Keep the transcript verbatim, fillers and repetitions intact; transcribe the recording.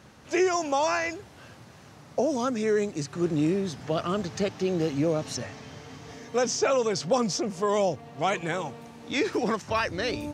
Do you mind? All I'm hearing is good news, but I'm detecting that you're upset. Let's settle this once and for all, right now. You want to fight me?